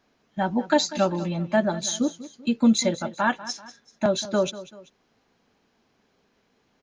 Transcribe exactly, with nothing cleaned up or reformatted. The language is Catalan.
La boca es troba orientada al sud i conserva parts dels dos.